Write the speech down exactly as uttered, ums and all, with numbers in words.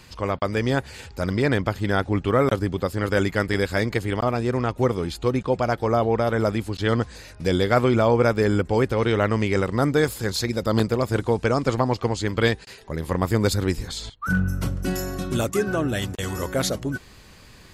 Con la pandemia, también en página cultural, las diputaciones de Alicante y de Jaén que firmaban ayer un acuerdo histórico para colaborar en la difusión del legado y la obra del poeta oriolano Miguel Hernández. Enseguida también te lo acerco, pero antes vamos como siempre con la información de servicios. La tienda online de Eurocasa punto com